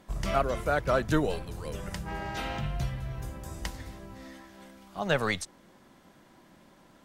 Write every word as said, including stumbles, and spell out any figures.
Matter of fact, I do own the road. I'll never eat